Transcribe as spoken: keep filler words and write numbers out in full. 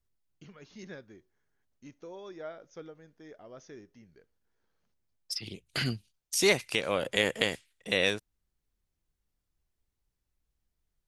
Imagínate. Y todo ya solamente a base de Tinder. Sí. Sí, es que o- eh, eh, es